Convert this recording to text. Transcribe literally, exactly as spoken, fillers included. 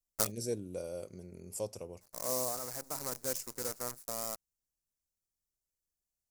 كان نزل آه، من فترة برضه. اه انا بحب احمد داش وكده فاهم.